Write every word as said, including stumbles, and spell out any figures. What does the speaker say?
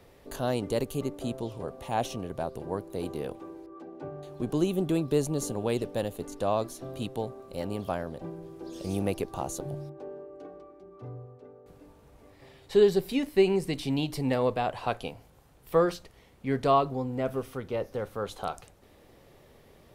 Kind, dedicated people who are passionate about the work they do. We believe in doing business in a way that benefits dogs, people, and the environment, and you make it possible. So there's a few things that you need to know about hucking. First, your dog will never forget their first huck.